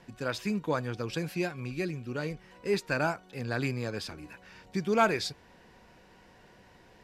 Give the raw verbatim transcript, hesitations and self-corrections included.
y tras cinco años de ausencia, Miguel Indurain estará en la línea de salida. Titulares.